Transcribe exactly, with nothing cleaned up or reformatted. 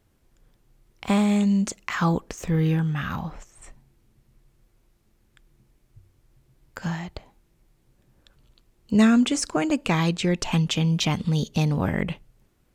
and out through your mouth. Good. Now I'm just going to guide your attention gently inward.